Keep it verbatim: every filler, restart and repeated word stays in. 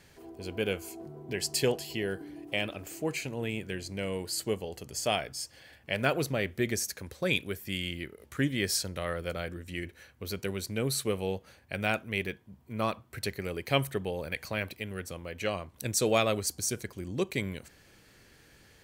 There's a bit of, there's tilt here, and unfortunately there's no swivel to the sides. And that was my biggest complaint with the previous Sundara that I'd reviewed, was that there was no swivel, and that made it not particularly comfortable, and it clamped inwards on my jaw. And so while I was specifically looking